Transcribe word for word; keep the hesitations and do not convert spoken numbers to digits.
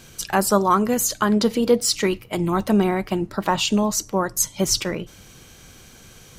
as the longest undefeated streak in North American professional sports history.